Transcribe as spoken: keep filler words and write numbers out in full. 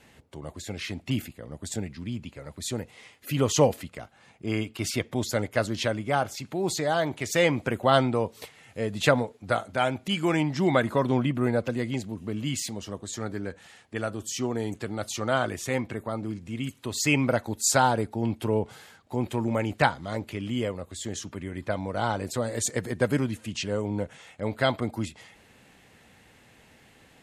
una questione scientifica, una questione giuridica, una questione filosofica eh, che si è posta nel caso di Charlie Gard, si pose anche sempre quando Eh, diciamo da, da Antigone in giù, ma ricordo un libro di Natalia Ginsburg bellissimo sulla questione del, dell'adozione internazionale, sempre quando il diritto sembra cozzare contro, contro l'umanità, ma anche lì è una questione di superiorità morale, insomma è, è, è davvero difficile, è un, è un campo in cui